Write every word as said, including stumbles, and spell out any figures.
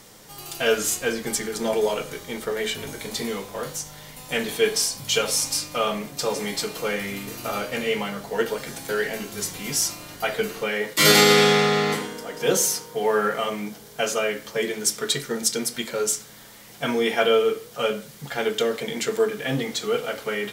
as, as you can see, there's not a lot of information in the continuo parts, and if it just um, tells me to play uh, an A minor chord, like at the very end of this piece, I could play like this, or um, as I played in this particular instance, because Emily had a, a kind of dark and introverted ending to it, I played